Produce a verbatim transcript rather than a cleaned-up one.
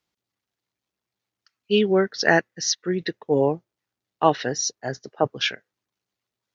He works at Esprit de Corps office as the publisher.